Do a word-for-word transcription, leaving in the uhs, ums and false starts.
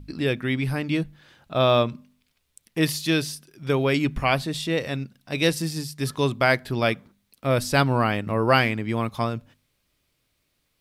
completely agree behind you. Um, it's just the way you process shit, and I guess this is this goes back to like uh, Sam Ryan or Ryan, if you want to call him.